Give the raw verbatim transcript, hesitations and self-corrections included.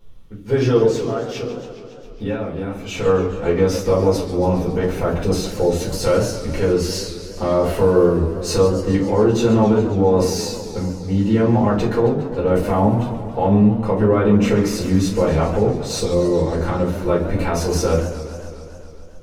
Visual slideshow. Yeah, yeah, for sure. I guess that was one of the big factors for success, because uh, for so the origin of it was a Medium article that I found on copywriting tricks used by Apple. So I kind of, like Picasso said,